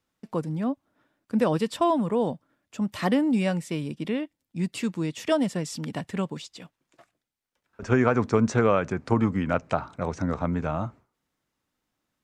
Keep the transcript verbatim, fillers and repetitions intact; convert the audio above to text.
했거든요. 근데 어제 처음으로 좀 다른 뉘앙스의 얘기를 유튜브에 출연해서 했습니다. 들어보시죠. 저희 가족 전체가 이제 도륙이 났다라고 생각합니다.